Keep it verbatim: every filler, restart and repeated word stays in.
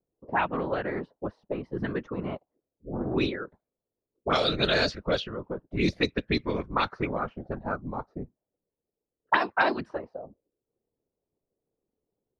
capital letters with spaces in between it. Weird. Well, I was going to ask a question real quick. Do you think the people of Moxie, Washington have moxie? I, I would say so.